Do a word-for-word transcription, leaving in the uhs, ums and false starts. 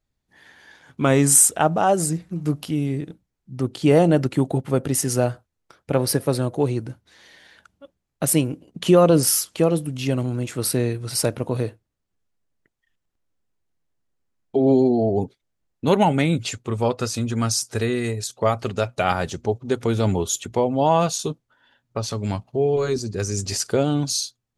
Mas a base do que do que é, né, do que o corpo vai precisar para você fazer uma corrida. Assim, que horas, que horas do dia normalmente você você sai para correr? O... Normalmente, por volta assim de umas três, quatro da tarde, pouco depois do almoço. Tipo, almoço, faço alguma coisa, às vezes descanso.